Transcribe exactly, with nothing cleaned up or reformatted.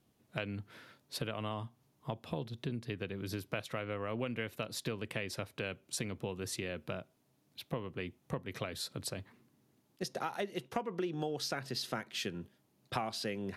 and said it on our, our pod, didn't he, that it was his best drive ever. I wonder if that's still the case after Singapore this year, but it's probably probably close, I'd say. It's, it's probably more satisfaction passing